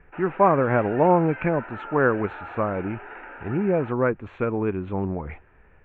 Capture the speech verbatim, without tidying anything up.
Your father had a long account to square with society, and he has a right to settle it his own way.